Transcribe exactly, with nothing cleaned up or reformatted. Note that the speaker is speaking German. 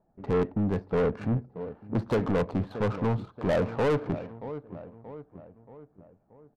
Qualitäten des Deutschen ist der Glottisverschluss gleich häufig.